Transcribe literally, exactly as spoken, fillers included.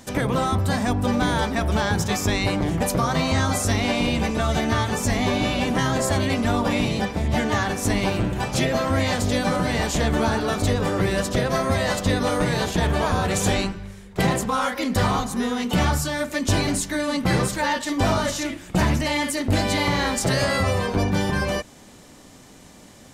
Scribble up to help the mind, help the mind stay sane. It's funny how the sane, they know they're not insane. How insanity knowing you're not insane. Gibberish, gibberish, everybody loves gibberish. Gibberish, gibberish, everybody sing. Cats barking, dogs mooing, cows surfing, chickens screwing, girls scratching, boys shoot, bags dancing, pigeons too.